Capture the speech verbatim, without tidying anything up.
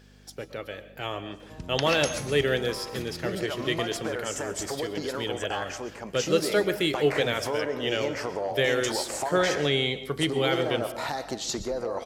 aspect of it. Um, I want to later in this in this conversation dig into some of the controversies too and just meet them head on. But let's start with the open aspect. You know, there's currently, for people who haven't been packaged together